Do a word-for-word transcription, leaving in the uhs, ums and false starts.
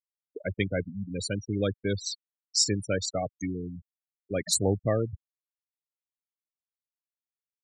I think I've eaten essentially like this since I stopped doing, like, slow carb.